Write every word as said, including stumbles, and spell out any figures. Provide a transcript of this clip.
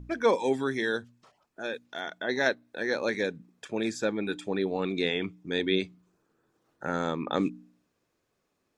I'm gonna go over here. I, I, I got I got like a twenty-seven to twenty-one game maybe. Um, I'm